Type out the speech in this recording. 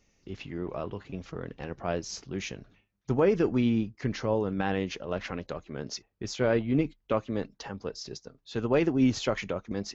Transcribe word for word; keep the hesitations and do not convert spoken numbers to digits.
if you are looking for an enterprise solution. The way that we control and manage electronic documents is through our unique document template system. So the way that we structure documents